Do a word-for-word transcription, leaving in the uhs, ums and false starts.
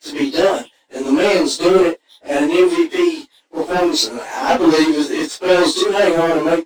to be done. And the man's doing it at an M V P performance. And I believe it spells too dang hard to make